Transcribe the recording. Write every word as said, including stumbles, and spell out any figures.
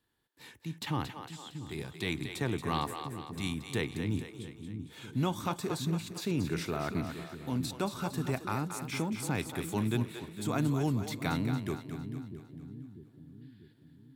Die Times, der Daily Telegraph, die Daily News. Noch hatte es nicht zehn geschlagen, und doch hatte der Arzt schon Zeit gefunden zu einem Rundgang durch